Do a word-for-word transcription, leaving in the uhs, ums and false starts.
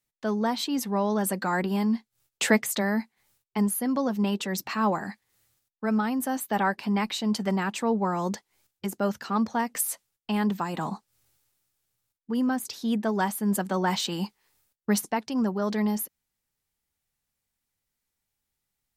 The Leshy's role as a guardian, trickster, and symbol of nature's power reminds us that our connection to the natural world is both complex and vital. We must heed the lessons of the Leshy, respecting the wilderness